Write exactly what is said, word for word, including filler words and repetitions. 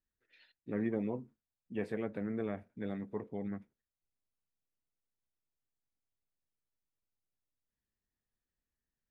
la vida, ¿no? Y hacerla también de la, de la mejor forma.